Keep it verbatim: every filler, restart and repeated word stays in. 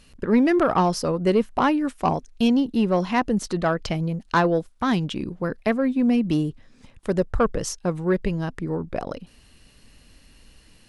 But remember also that if by your fault any evil happens to D'Artagnan, I will find you, wherever you may be, for the purpose of ripping up your belly."